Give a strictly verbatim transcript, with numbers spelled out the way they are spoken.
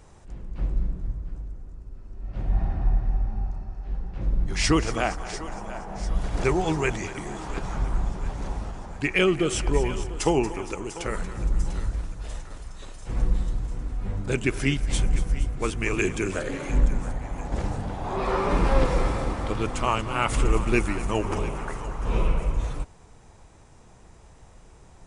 You should have acted. They're already here. The Elder Scrolls told of their return. Their defeat was merely a delay. To the time after Oblivion only.